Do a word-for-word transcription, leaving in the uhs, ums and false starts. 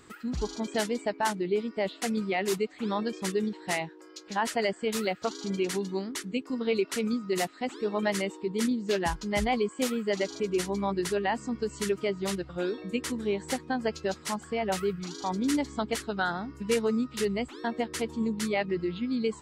Tout pour conserver sa part de l'héritage familial au détriment de son demi-frère. Grâce à la série La fortune des Rougon, découvrez les prémices de la fresque romanesque d'Émile Zola. Nana, les séries adaptées des romans de Zola sont aussi l'occasion de re-découvrir certains acteurs français à leur début. En mille neuf cent quatre-vingt-un, Véronique Jeunesse, interprète inoubliable de Julie Lescaut.